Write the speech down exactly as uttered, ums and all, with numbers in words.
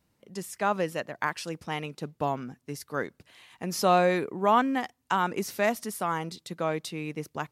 discovers that they're actually planning to bomb this group. And so Ron um, is first assigned to go to this black